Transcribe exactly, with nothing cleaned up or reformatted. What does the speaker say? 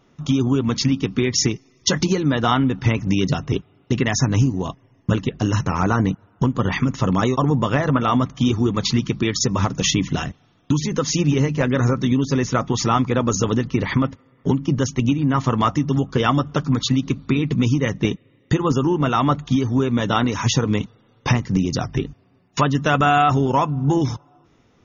किए हुए मछली के पेट से चटियल मैदान में फेंक दिए जाते, लेकिन ऐसा नहीं हुआ, बल्कि अल्लाह ताला ने उन पर रहमत फरमाई और वो बगैर मलामत किए हुए मछली के पेट से बाहर तशरीफ लाए। दूसरी तफसीर यह है कि अगर हजरत यूनुस अलैहिस्सलाम के रब अज़्ज़ व जल की रहमत उनकी दस्तगिरी ना फरमाती तो वो क़यामत तक मछली के पेट में ही रहते, फिर वो जरूर मलामत किए हुए मैदान हशर में फेंक दिए जाते। फजतबाहु रब्बुहु,